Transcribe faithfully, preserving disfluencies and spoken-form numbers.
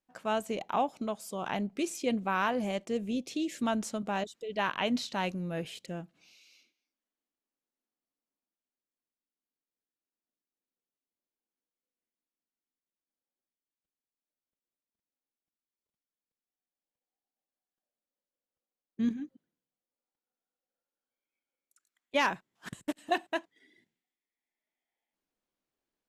quasi auch noch so ein bisschen Wahl hätte, wie tief man zum Beispiel da einsteigen möchte. Mhm. Ja,